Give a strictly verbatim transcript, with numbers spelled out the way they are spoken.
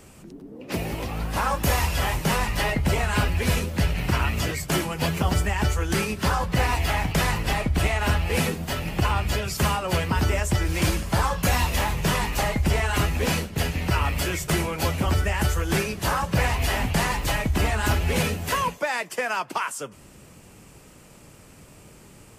How bad can I be? I'm just doing what comes naturally. How bad can I be? I'm just following my destiny. How bad can I be? I'm just doing what comes naturally. How bad can I be? How bad can I possibly?